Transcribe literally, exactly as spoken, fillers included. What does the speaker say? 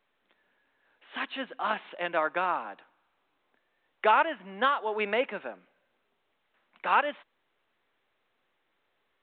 Such is us and our God. God is not what we make of him. God is